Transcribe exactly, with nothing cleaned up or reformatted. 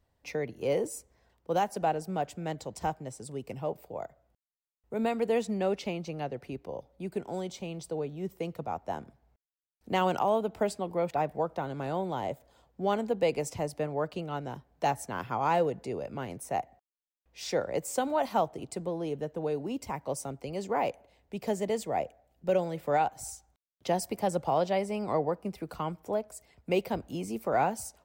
Maturity is? Well, that's about as much mental toughness as we can hope for. Remember, there's no changing other people. You can only change the way you think about them. Now, in all of the personal growth I've worked on in my own life, one of the biggest has been working on the "that's not how I would do it" mindset. Sure, it's somewhat healthy to believe that the way we tackle something is right, because it is right, but only for us. Just because apologizing or working through conflicts may come easy for us